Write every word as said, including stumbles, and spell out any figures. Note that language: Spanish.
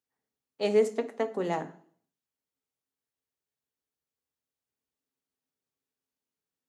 Es espectacular.